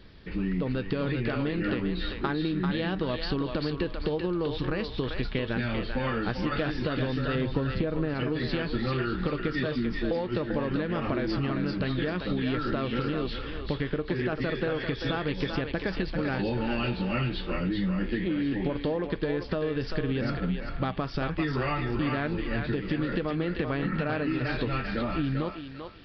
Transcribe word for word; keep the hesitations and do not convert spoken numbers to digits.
donde teóricamente han limpiado absolutamente todos los restos que quedan. Así que hasta donde concierne a Rusia, creo que este es otro problema para el señor Netanyahu y Estados Unidos, porque creo que está certero que sabe que si ataca a Hezbollah, y por todo lo que te he estado describiendo, va a pasar, Irán definitivamente va a entrar en esto, y no